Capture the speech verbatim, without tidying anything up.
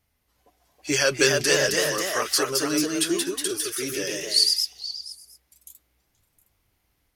He had been, he had dead, been dead for approximately two to three days.